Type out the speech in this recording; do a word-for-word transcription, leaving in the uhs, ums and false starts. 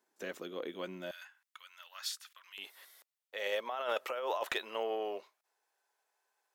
definitely got to go in the go in the list for me. Uh, Man on the Prowl, I've got no